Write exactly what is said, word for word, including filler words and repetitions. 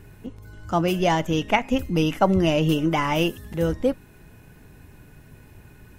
Còn bây giờ thì các thiết bị công nghệ hiện đại được tiếp